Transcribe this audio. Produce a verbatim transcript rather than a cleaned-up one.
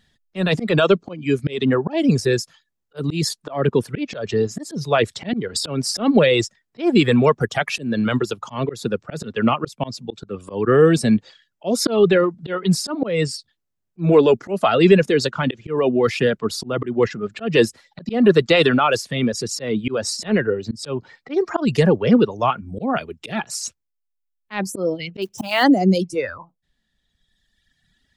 And I think another point you've made in your writings is, at least the Article three judges, this is life tenure. So in some ways, they have even more protection than members of Congress or the president. They're not responsible to the voters. And also, they're they're in some ways more low profile. Even if there's a kind of hero worship or celebrity worship of judges, at the end of the day, they're not as famous as, say, U S senators. And so they can probably get away with a lot more, I would guess. Absolutely. They can, and they do.